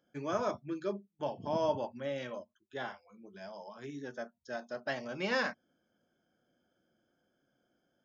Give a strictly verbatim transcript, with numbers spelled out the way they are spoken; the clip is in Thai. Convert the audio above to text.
ถึงว่าแบบมึงก็บอกพ่อบอกแม่บอกทุกอย่างไว้หมดแล้วว่าเฮ้ยจะจะจะจะแต่งแล้วเนี่ย